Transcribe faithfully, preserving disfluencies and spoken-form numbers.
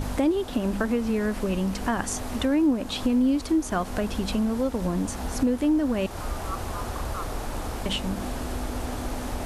Then he came for his year of waiting to us, during which he amused himself by teaching the little ones, smoothing the way fishing.